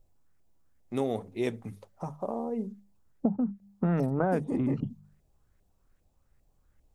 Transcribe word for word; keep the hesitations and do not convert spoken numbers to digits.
نوح ابن هاي. مم، ماشي.